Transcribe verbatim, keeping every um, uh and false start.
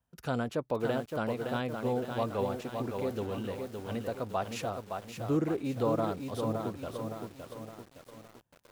खानाच्या पगड्यांत ताणें कांय गंव वा गंवाचे कुडके दवरले आनी ताका बादशाह, दुर्र-ई-दौरान असो मुकूट घालो.